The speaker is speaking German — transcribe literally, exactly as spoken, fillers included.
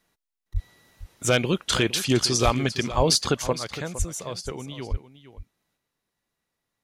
Sein Rücktritt fiel zusammen mit dem Austritt von Arkansas aus der Union.